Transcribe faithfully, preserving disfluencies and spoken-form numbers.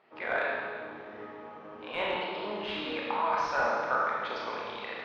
Good. And kimchi, awesome. Perfect, just what we needed.